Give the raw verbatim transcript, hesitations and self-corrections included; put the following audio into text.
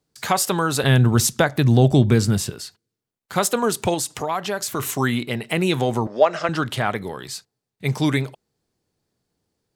Customers and respected local businesses. Customers post projects for free in any of over one hundred categories, including